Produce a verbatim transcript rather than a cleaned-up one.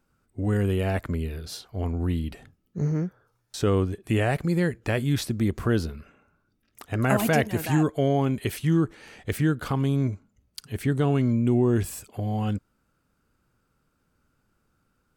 where the Acme is on Reed. Mm-hmm. So the, the Acme there, that used to be a prison. As a matter oh, of fact, if that. you're on, if you're, if you're coming, if you're going north on